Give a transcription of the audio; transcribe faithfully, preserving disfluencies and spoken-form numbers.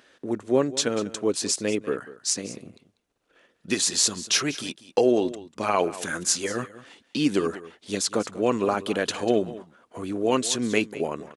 Would one turn towards his neighbor, saying, "This is some tricky old bow fancier. Either he has got one like it at home, or he wants to make one.